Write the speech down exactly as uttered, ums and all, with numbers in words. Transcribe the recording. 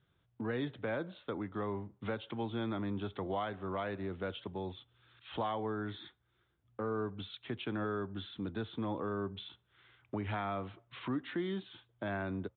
raised beds that we grow vegetables in. I mean, just a wide variety of vegetables, flowers, herbs, kitchen herbs, medicinal herbs. We have fruit trees and